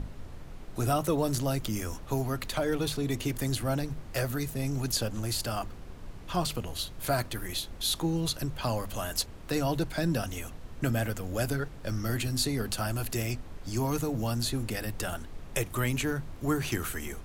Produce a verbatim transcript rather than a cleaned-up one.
Without the ones like you, who work tirelessly to keep things running, everything would suddenly stop. Hospitals, factories, schools, and power plants, they all depend on you. No matter the weather, emergency, or time of day, you're the ones who get it done. At Grainger, we're here for you.